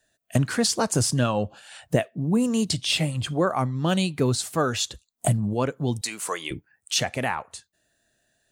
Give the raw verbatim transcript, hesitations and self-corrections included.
And Chris lets us know that we need to change where our money goes first and what it will do for you. Check it out.